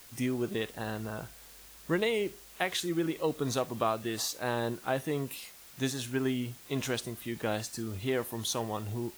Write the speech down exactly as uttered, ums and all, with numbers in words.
deal with it. And uh, Renee actually really opens up about this, and I think this is really interesting for you guys to hear from someone who